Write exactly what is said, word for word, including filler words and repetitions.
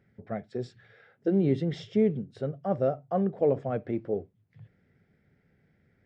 practice than using students and other unqualified people.